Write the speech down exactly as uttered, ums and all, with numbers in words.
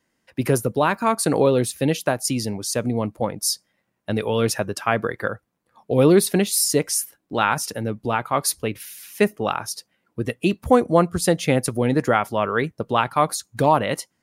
because the Blackhawks and Oilers finished that season with seventy-one points, and the Oilers had the tiebreaker. Oilers finished sixth last, and the Blackhawks played fifth last. With an eight point one percent chance of winning the draft lottery, the Blackhawks got it,